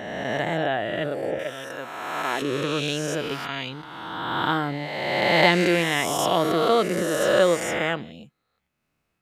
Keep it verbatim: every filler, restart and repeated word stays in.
fine. Um, I'm doing that all because it's Philip's family.